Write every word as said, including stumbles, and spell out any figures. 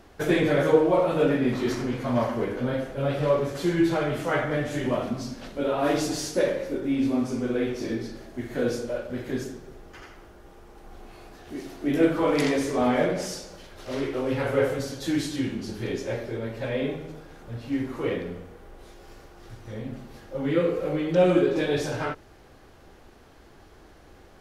I think, and I thought, what other lineages can we come up with? And I, and I came up with two tiny fragmentary ones, but I suspect that these ones are related because, uh, because we, we know Cornelius Lyons, and we, and we have reference to two students of his, Echther Kane and Hugh Quinn. Okay? And, we, and we know that Dennis and Harry